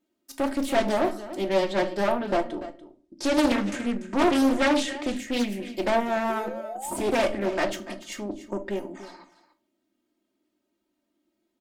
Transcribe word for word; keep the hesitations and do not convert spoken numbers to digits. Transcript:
J'espère que tu adores. Eh bien, j'adore le bateau. Quel est le plus beau paysage que tu aies vu? Eh bien, c'est le Machu Picchu au Pérou.